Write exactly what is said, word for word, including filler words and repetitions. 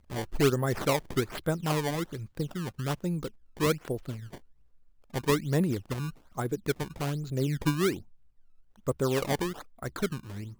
I appear to myself to have spent my life in thinking of nothing but dreadful things. A great many of them I've at different times named to you, but there were others I couldn't name.